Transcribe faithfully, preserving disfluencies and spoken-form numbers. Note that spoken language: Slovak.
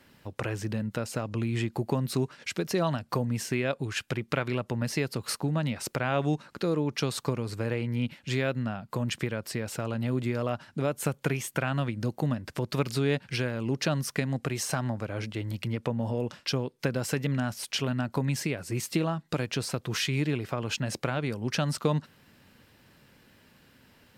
Prezidenta sa blíži ku koncu. Špeciálna komisia už pripravila po mesiacoch skúmania správu, ktorú čoskoro zverejní. Žiadna konšpirácia sa ale neudiala. dvadsaťtri stránový dokument potvrdzuje, že Lučanskému pri samovražde nik nepomohol. Čo teda sedemnásťčlenná komisia zistila, prečo sa tu šírili falošné správy o Lučanskom,